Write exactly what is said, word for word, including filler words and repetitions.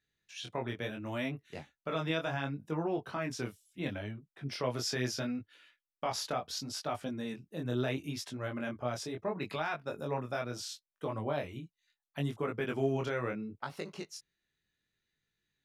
which is probably a bit annoying. Yeah. But on the other hand, there were all kinds of, you know, controversies and bust-ups and stuff in the in the late Eastern Roman Empire. So you're probably glad that a lot of that has gone away and you've got a bit of order. And I think it's